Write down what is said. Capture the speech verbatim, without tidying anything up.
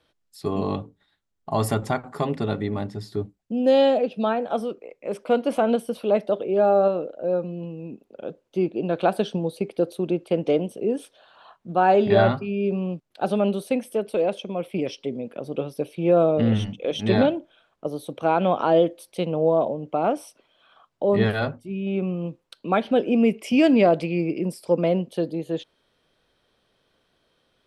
so außer Takt kommt oder wie meintest du? Nee, ich meine, also es könnte sein, dass das vielleicht auch eher ähm, die, in der klassischen Musik dazu die Tendenz ist, weil ja Ja, die, also man, du singst ja zuerst schon mal vierstimmig, also du hast ja vier St- mhm. äh, Ja, Stimmen, also Soprano, Alt, Tenor und Bass. Und ja, die manchmal imitieren ja die Instrumente diese